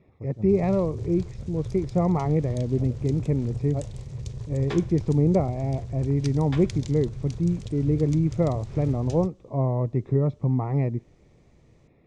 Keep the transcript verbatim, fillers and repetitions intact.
Ja, det er jo ikke måske så mange, der vil genkende til. Øh, ikke desto mindre er, er det et enormt vigtigt løb, fordi det ligger lige før Flandern Rundt, og det køres på mange af de